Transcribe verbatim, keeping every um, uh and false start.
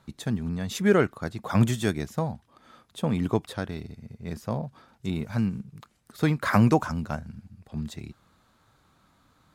이천육 년 십일월까지 광주 지역에서 총 일곱 차례에서 이 한 소위 강도 강간 범죄